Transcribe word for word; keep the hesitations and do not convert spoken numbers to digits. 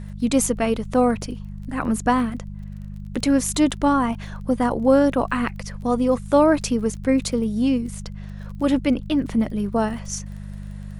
You disobeyed authority. That was bad. But to have stood by without word or act while the authority was brutally used would have been infinitely worse.